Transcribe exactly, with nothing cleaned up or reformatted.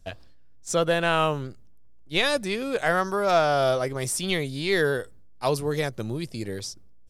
So then, um, yeah, dude, I remember, uh, like my senior year, I was working at the movie theaters.